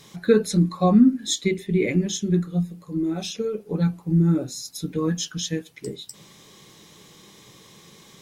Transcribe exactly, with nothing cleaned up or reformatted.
Die Abkürzung "com" steht für die englischen Begriffe "commercial" oder "commerce", zu deutsch "geschäftlich".